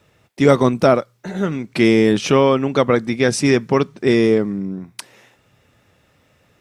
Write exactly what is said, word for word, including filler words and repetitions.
Te iba a contar que yo nunca practiqué así deporte, eh,